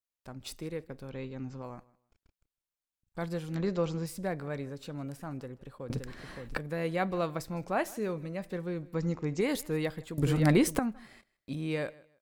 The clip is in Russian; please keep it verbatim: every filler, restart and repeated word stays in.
там четыре, которые я назвала. Каждый журналист должен за себя говорить, зачем он на самом деле приходит. Когда я была в восьмом классе, у меня впервые возникла идея, что я хочу быть журналистом, и